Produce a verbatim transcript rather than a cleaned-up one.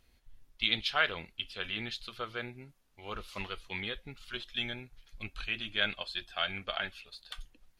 Die Entscheidung, Italienisch zu verwenden, wurde von reformierten Flüchtlingen und Predigern aus Italien beeinflusst.